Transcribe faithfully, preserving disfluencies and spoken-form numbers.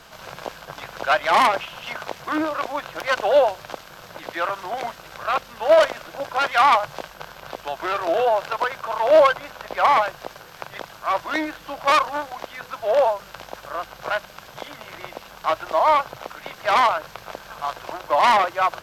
Из горящих вырвусь рядов и вернусь в родной звукоряд, чтобы розовой крови связь и травы сухорукий звон распростились, одна скрипясь, а другая